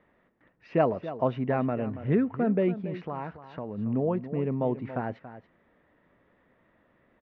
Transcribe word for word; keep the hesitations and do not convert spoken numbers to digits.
Zelfs als je daar maar een heel klein beetje in slaagt, zal er nooit meer een motivatie